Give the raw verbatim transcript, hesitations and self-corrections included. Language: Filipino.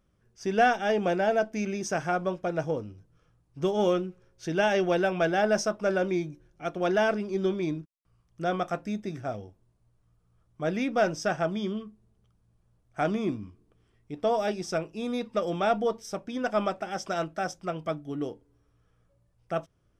Sila ay mananatili sa habang panahon. Doon, sila ay walang malalasap na lamig at wala ring inumin na makatitighaw. Maliban sa Hamim, Hamim, ito ay isang init na umabot sa pinakamataas na antas ng paggulo.